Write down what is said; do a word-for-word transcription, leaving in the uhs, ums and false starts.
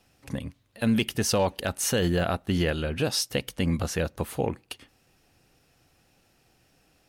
En viktig sak att säga att det gäller rösttäckning baserat på folk